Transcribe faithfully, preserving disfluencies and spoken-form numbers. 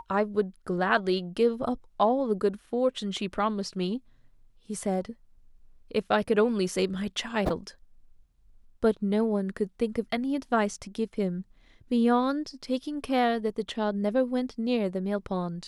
I would gladly give up all the good fortune she promised me," he said, "if I could only save my child." But no one could think of any advice to give him, beyond taking care that the child never went near the mill pond.